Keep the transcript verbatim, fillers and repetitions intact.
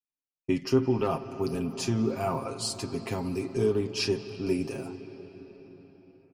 He tripled up within two hours to become the early chip leader.